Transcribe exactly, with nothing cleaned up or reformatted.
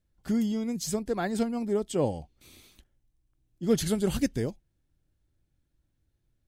그 이유는 지선 때 많이 설명드렸죠. 이걸 직선제로 하겠대요?